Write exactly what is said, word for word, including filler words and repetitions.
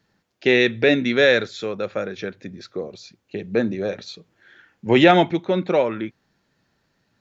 che è ben diverso da fare certi discorsi, che è ben diverso. Vogliamo più controlli?